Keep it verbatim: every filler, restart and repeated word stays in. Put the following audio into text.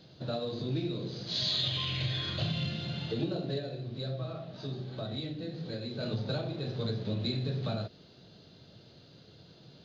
Estados Unidos. En una aldea de Jutiapa, sus parientes realizan los trámites correspondientes para